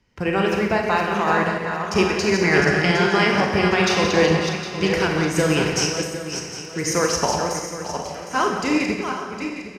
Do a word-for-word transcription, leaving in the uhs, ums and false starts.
Put it on a three by five card, tape it to your mirror. Am I helping my children become resilient, resourceful? How do you become?